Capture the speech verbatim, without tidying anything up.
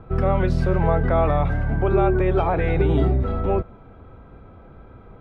कां विच सुरमा काला बुल्लां ते लारे नी।